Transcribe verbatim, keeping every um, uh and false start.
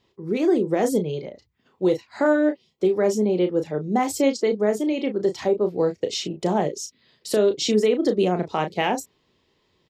really resonated with her. They resonated with her message. They resonated with the type of work that she does. So she was able to be on a podcast.